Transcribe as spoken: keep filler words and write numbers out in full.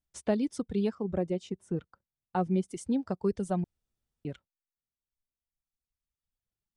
В столицу приехал бродячий цирк, а вместе с ним какой-то замок.